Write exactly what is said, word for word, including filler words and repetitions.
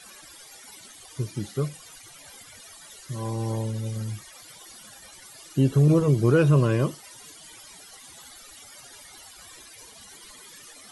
볼 수 있어? 어, 이 동물은 물에 사나요?